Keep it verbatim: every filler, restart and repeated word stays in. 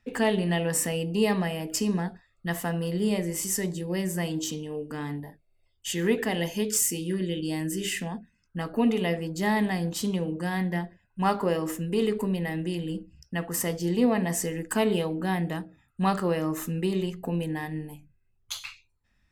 shirika linalosaidia mayatima na familia zisizojiweza nchini Uganda. Shirika la H C U lilianzishwa na kundi la vijana nchini Uganda mwaka wa elfu mbili kumi na mbili na kusajiliwa na serikali ya Uganda mwaka wa elfu mbili kumi na nne.